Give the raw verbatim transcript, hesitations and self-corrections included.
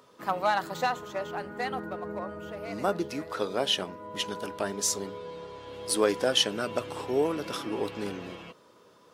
כמובן החשש הוא שיש אנטנות במקום שהן... מה בדיוק קרה שם בשנת אלפיים עשרים? זו הייתה השנה בה כל התחלואות נעלמו.